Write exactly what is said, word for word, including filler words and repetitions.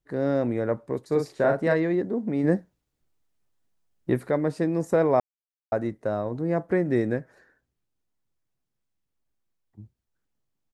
cama e olhar para os seus chats, e aí eu ia dormir, né? Ia ficar mexendo no celular e tal, não ia aprender, né?